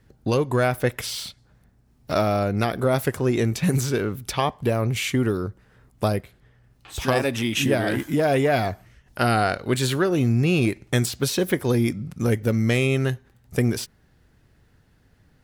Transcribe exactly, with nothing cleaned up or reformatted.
low graphics, uh, not graphically intensive, top-down shooter, like strategy pos- shooter. Yeah, yeah, yeah. Uh, which is really neat, and specifically, like the main thing that's